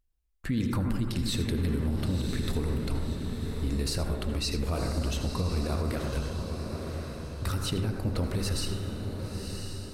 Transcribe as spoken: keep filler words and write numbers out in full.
Puis il comprit qu'il se tenait le menton depuis trop longtemps. Il laissa retomber ses bras le long de son corps et la regarda. Graciela contemplait sa scie.